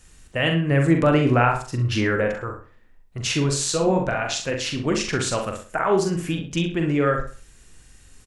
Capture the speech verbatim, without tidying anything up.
Then everybody laughed and jeered at her, and she was so abashed that she wished herself a thousand feet deep in the earth.